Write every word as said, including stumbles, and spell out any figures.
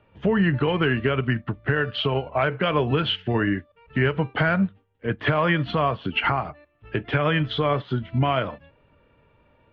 Before you go there, you got to be prepared. So I've got a list for you. Do you have a pen? Italian sausage, hot. Italian sausage, mild.